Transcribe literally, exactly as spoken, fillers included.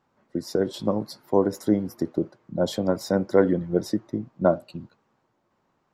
Research Notes Forestry Institute, National Central University, Nanking.